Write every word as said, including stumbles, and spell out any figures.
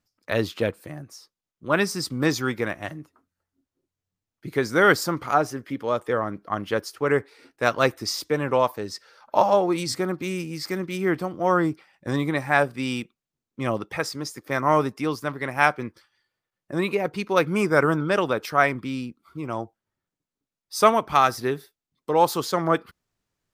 as Jet fans. When is this misery going to end? Because there are some positive people out there on, on Jets Twitter that like to spin it off as, oh, he's going to be, he's going to be here. Don't worry. And then you're going to have the, you know, the pessimistic fan. Oh, the deal's never going to happen. And then you have people like me that are in the middle that try and be, you know, somewhat positive, but also somewhat